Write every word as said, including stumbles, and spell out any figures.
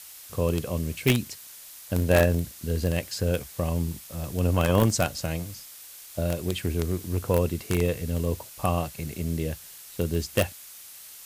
recorded on retreat, and then there's an excerpt from uh, one of my own satsangs, uh, which was re- recorded here in a local park in India. So there's definitely